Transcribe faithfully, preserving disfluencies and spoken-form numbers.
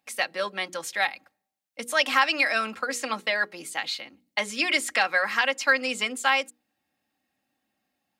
that build mental strength. It's like having your own personal therapy session as you discover how to turn these insights